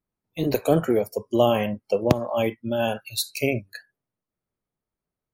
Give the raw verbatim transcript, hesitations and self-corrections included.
In the country of the blind, the one-eyed man is king.